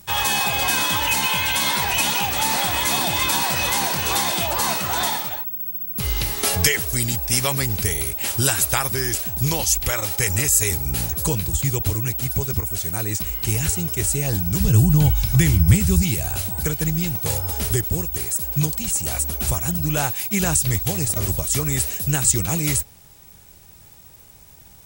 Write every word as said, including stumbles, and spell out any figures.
Definitivamente, las tardes nos pertenecen. Conducido por un equipo de profesionales que hacen que sea el número uno del mediodía. Entretenimiento, deportes, noticias, farándula y las mejores agrupaciones nacionales